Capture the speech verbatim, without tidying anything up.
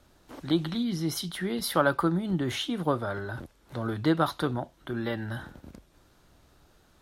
L'église est située sur la commune de Chivreval, dans le département de l'Aisne.